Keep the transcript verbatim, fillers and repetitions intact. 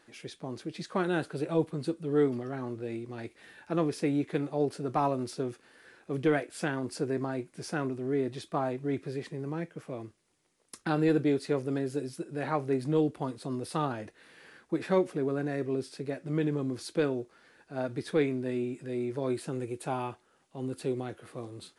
its response, which is quite nice because it opens up the room around the mic, and obviously you can alter the balance of of direct sound to the mic, the sound of the rear, just by repositioning the microphone. And the other beauty of them is that, is that they have these null points on the side, which hopefully will enable us to get the minimum of spill uh, between the the voice and the guitar on the two microphones.